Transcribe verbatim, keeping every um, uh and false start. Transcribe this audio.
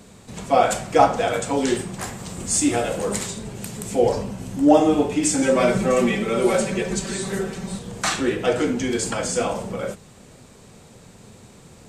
Five. Got that. I totally see how that works. Four. One little piece in there might have thrown me, but otherwise I get this pretty clearly. Three. I couldn't do this myself, but I...